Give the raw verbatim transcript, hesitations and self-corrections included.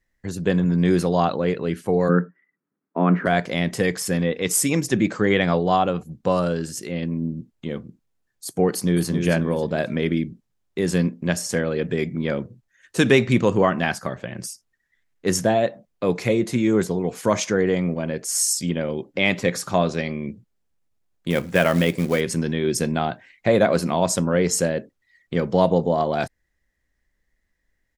has been in the news a lot lately for on-track antics, and it, it seems to be creating a lot of buzz in, you know, sports news in news general news. That maybe isn't necessarily a big, you know, to big people who aren't NASCAR fans. Is that okay to you? Or is it a little frustrating when it's, you know, antics causing, you know, that are making waves in the news and not, hey, that was an awesome race at, you know, blah, blah, blah last.